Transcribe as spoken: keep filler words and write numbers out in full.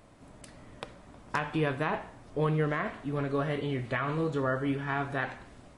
After you have that on your Mac, you want to go ahead in your downloads or wherever you have that